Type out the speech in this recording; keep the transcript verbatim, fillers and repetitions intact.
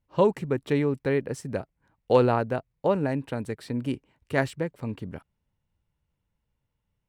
ꯍꯧꯈꯤꯕ ꯆꯌꯣꯜ ꯇꯔꯦꯠ ꯑꯁꯤꯗ ꯑꯣꯂꯥꯗ ꯑꯣꯟꯂꯥꯏꯟ ꯇ꯭ꯔꯥꯟꯖꯦꯛꯁꯟꯒꯤ ꯀꯦꯁꯕꯦꯛ ꯐꯪꯈꯤꯕ꯭ꯔꯥ?